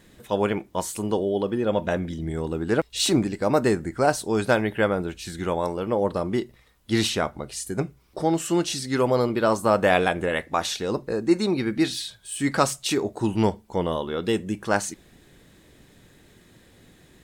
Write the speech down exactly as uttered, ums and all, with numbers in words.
Favorim aslında o olabilir ama ben bilmiyor olabilirim. Şimdilik ama Deadly Class. O yüzden Rick Remender çizgi romanlarına oradan bir giriş yapmak istedim. Konusunu çizgi romanın biraz daha değerlendirerek başlayalım. Ee, dediğim gibi bir suikastçı okulunu konu alıyor. Deadly Class